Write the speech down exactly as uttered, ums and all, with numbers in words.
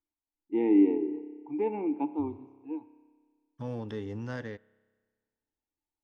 예예예. 군대는 갔다 오셨어요? 어 네. 옛날에